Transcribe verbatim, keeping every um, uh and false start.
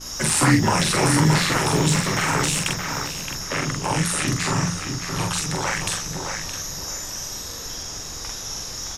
I freed myself from the shackles of the past, and my future looks bright.